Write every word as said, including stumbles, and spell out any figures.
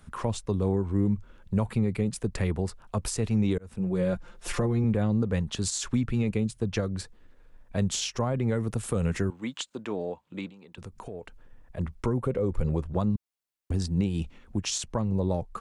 across the lower room, knocking against the tables, upsetting the earthenware, throwing down the benches, sweeping against the jugs, and striding over the furniture, reached the door leading into the court, and broke it open with one from his knee, which sprung the lock.